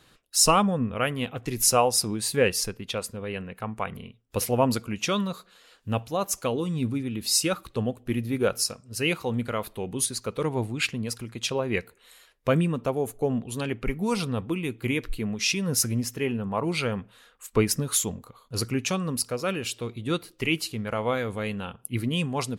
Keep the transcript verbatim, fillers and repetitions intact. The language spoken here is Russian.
Сам он ранее отрицал свою связь с этой частной военной компанией. По словам заключенных, на плац колонии вывели всех, кто мог передвигаться. Заехал микроавтобус, из которого вышли несколько человек. Помимо того, в ком узнали Пригожина, были крепкие мужчины с огнестрельным оружием в поясных сумках. Заключенным сказали, что идет Третья мировая война, и в ней можно